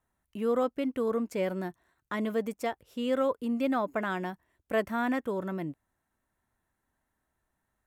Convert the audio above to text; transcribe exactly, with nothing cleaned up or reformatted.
European ടൂറും ചേർന്ന് അനുവദിച്ച hero Indian ഓപ്പണാണ് പ്രധാന ടൂർണമെന്റ്.